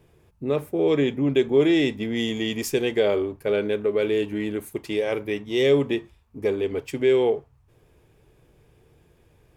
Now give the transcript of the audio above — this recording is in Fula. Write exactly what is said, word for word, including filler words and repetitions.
nafoore dunde gore diwi leydi Sénégal kala neɗɗo ɓaleejo ina foti arde ƴeewde galle maccuɓe o